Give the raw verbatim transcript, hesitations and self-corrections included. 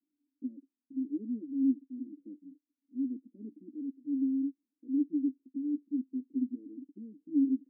But the order of them is quite important. I have a ton of people that come in, and they can get spiritually feel pretty good. And spiritually is